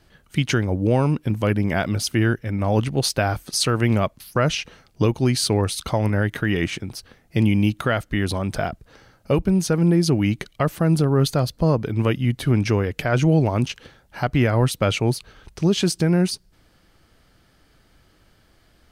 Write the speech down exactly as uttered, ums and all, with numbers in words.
featuring a warm, inviting atmosphere and knowledgeable staff serving up fresh, locally sourced culinary creations and unique craft beers on tap. Open seven days a week, our friends at Roast House Pub invite you to enjoy a casual lunch, happy hour specials, delicious dinners,